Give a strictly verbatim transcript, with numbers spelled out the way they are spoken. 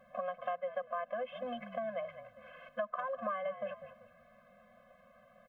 Bună stradă zăpadă și mix în rest. Local mai ales